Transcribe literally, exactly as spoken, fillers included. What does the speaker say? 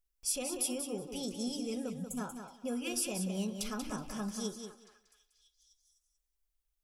选举舞弊疑云笼罩，纽约选民长岛抗议。